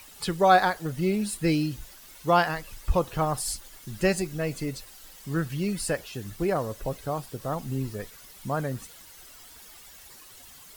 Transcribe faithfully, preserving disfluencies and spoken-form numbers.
to Riot Act Reviews, the Riot Act podcast's designated review section. We are a podcast about music. My name's